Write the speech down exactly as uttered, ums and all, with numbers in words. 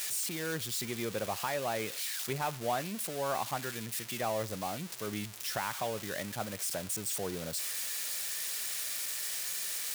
Here, just to give you a bit of a highlight, we have one for one hundred fifty dollars a month where we track all of your income and expenses for you in a